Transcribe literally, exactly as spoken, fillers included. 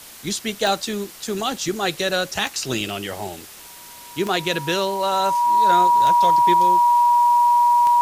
You speak out too too much, you might get a tax lien on your home. You might get a bill, uh, you know, I've talked to people